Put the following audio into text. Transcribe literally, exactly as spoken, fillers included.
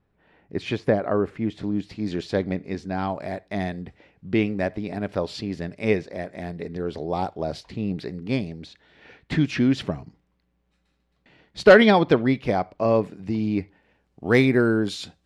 It's just that our Refuse to Lose teaser segment is now at end, being that the N F L season is at end and there is a lot less teams and games to choose from. Starting out with the recap of the Raiders